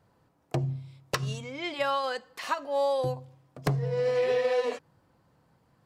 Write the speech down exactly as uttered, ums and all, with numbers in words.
빌려 타고